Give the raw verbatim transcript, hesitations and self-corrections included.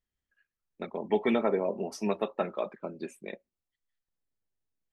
なんか僕の中ではもうそんな経ったんかって感じですね。